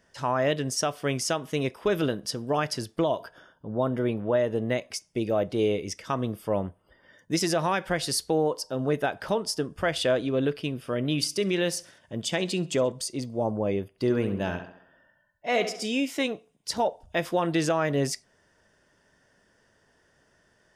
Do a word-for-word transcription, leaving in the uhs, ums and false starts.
tired and suffering something equivalent to writer's block and wondering where the next big idea is coming from. This is a high-pressure sport, and with that constant pressure, you are looking for a new stimulus, and changing jobs is one way of doing that. Ed, do you think top F one designers